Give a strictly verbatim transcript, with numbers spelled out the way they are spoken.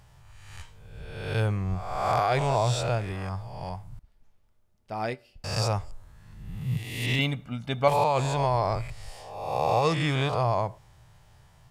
Øhm, der er ikke nogen af os, der er læger, og der er ikke, altså, det er, egentlig, det er blot for ligesom at rådgive lidt og